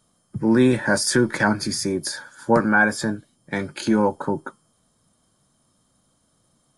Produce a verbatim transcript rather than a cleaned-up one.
Lee has two county seats: Fort Madison and Keokuk.